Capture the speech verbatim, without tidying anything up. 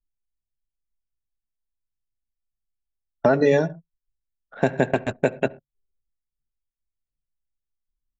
Hadi ya.